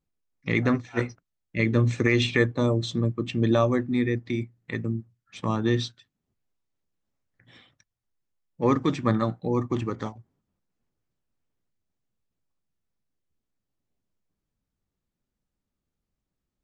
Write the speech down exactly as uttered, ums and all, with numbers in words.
एकदम फ्रे एकदम फ्रेश रहता है, उसमें कुछ मिलावट नहीं रहती, एकदम स्वादिष्ट। और कुछ बनाओ, और कुछ बताओ।